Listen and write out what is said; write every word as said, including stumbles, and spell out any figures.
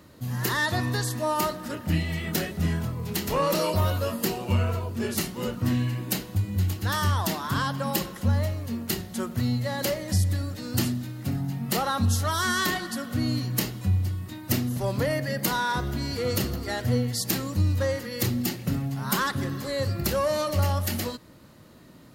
And if this one could be with you, what a wonderful world this would be. Now, I don't claim to be an A student, but I'm trying to be. For maybe by being an A student, baby, I can win your love for me.